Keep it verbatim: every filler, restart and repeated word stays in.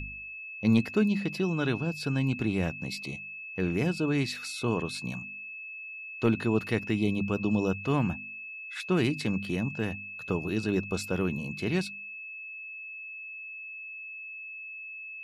Никто не хотел нарываться на неприятности, ввязываясь в ссору с ним. Только вот как-то я не подумал о том, что этим кем-то, кто вызовет посторонний интерес,